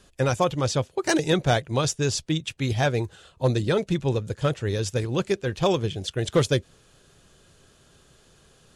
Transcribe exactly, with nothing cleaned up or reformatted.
And I thought to myself, what kind of impact must this speech be having on the young people of the country as they look at their television screens? Of course, they